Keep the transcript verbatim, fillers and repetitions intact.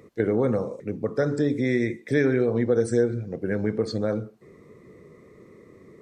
Pero bueno, lo importante que creo yo, a mi parecer, una opinión muy personal,